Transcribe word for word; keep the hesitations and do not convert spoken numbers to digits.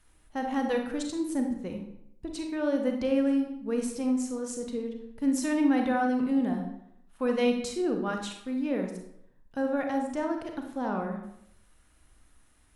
have had their Christian sympathy, particularly the daily, wasting solicitude concerning my darling Una, for they too watched for years over as delicate a flower